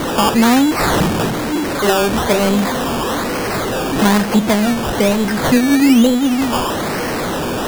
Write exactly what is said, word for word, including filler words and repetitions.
Hotmail, love say, happy birthday to me.